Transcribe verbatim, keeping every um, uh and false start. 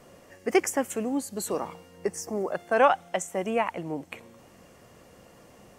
بتكسب فلوس بسرعة، اسمه الثراء السريع الممكن.